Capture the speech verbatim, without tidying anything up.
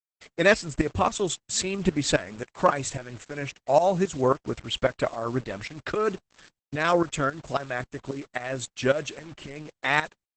In essence, the apostles seem to be saying that Christ, having finished all his work with respect to our redemption, could now return climactically as judge and king at